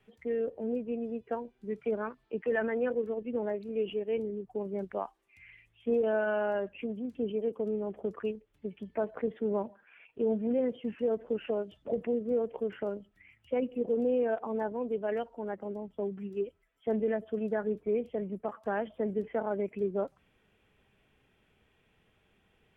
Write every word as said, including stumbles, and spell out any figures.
qu'on est des militants de terrain et que la manière aujourd'hui dont la ville est gérée ne nous convient pas. C'est euh, une ville qui est gérée comme une entreprise, c'est ce qui se passe très souvent. Et on voulait insuffler autre chose, proposer autre chose. Celle qui remet en avant des valeurs qu'on a tendance à oublier. Celle de la solidarité, celle du partage, celle de faire avec les autres.